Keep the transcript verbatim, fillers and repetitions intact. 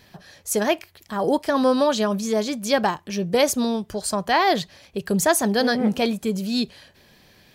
C'est vrai qu'à aucun moment, j'ai envisagé de dire bah, « je baisse mon pourcentage » et comme ça, ça me donne mmh. une qualité de vie